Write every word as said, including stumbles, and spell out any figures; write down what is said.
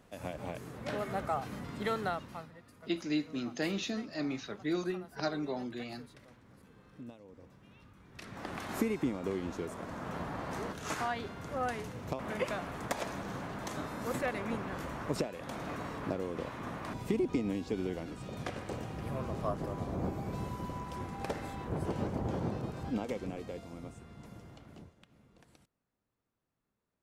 Ik liet mijn tension en mijn verbeelding haar een gang gaan. なるほど。フィリピンはどういう印象ですか？可愛い。可愛い。なんかおしゃれみんな。おしゃれ。なるほど。フィリピンの印象ってどういう感じですか？日本のパートナー。仲良くなりたいと思います。